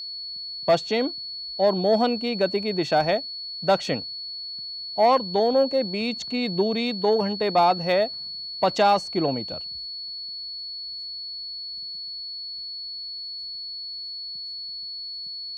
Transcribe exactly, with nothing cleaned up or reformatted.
पश्चिम और मोहन की गति की दिशा है दक्षिण, और दोनों के बीच की दूरी दो घंटे बाद है पचास किलोमीटर।